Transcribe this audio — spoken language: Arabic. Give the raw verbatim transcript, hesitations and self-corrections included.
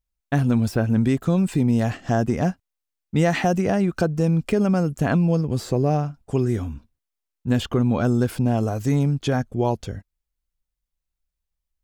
أهلا وسهلا بكم في مياه هادئة. مياه هادئة يقدم كلمة للتأمل والصلاة كل يوم. نشكر مؤلفنا العظيم جاك والتر.